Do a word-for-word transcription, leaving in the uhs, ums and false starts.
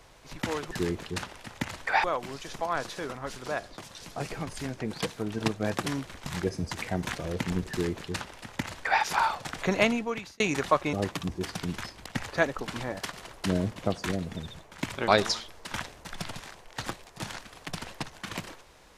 C four is creative. Well, we'll just fire two and hope for the best. I can't see anything except for a little red. Mm. I'm guessing it's a campfire from the creative. U F O. Can anybody see the fucking light from distance? Technical from here? No, can't see anything. Lights.